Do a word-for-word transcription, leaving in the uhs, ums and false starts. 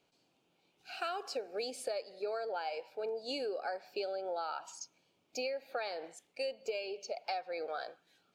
How to reset your life when you are feeling lost. Dear friends, good day to everyone.